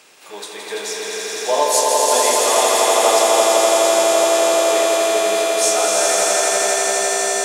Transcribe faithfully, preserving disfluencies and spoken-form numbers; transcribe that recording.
Of course, because whilst many of our